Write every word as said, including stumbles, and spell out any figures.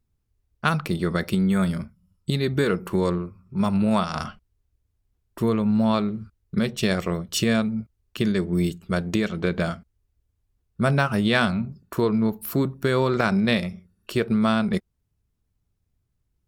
An kiyuba ki nyonyo, in ibedo twol ma mwaa. Twolo mol me ceto cen ki lewic madit adada. Manaka yang twol nwok pud pe olanne kit man